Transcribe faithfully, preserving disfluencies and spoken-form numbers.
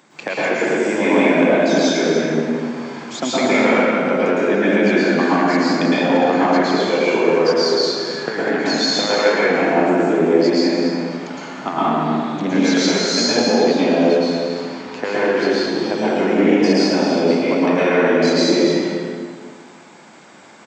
Capture the feeling that necessary. Something about the images and comics and all comics are special effects. Very kind of stark and wonderfully amazing. Um, you know, just symbols, you know, characters have no meaning and stuff, but when they're in